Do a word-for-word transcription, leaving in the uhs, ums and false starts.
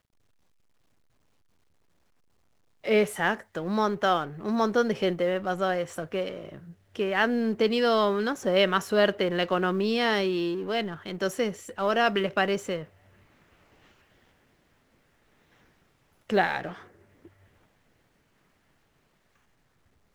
Exacto, un montón, un montón de gente me pasó eso, que, que han tenido, no sé, más suerte en la economía y bueno, entonces ahora les parece, claro,